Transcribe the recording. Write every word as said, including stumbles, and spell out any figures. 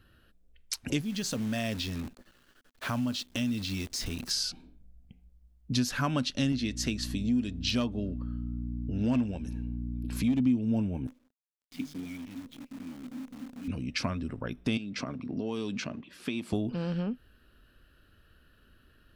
if you just imagine how much energy it takes, just how much energy it takes for you to juggle one woman, for you to be one woman, it takes a lot of energy. You know, you're trying to do the right thing, you're trying to be loyal, you're trying to be faithful. Mm-hmm.